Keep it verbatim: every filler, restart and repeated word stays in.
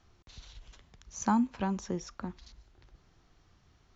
сан франциско